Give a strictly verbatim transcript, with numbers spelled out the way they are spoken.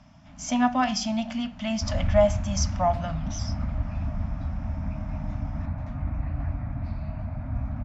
Singapore is uniquely placed to address these problems.